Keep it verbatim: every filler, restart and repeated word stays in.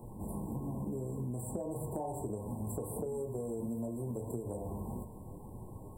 לפי המחקר שלו, סופר בממלים בטבע.